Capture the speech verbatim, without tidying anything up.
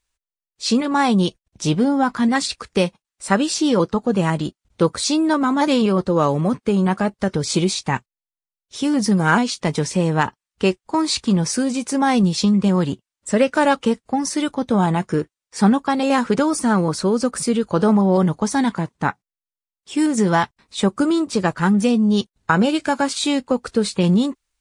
死ぬ前に自分は悲しくて寂しい男であり、独身のままでいようとは思っていなかったと記した。ヒューズが愛した女性は結婚式の数日前に死んでおり、それから結婚することはなく、その金や不動産を相続する子供を残さなかった。ヒューズは植民地が完全にアメリカ合衆国として認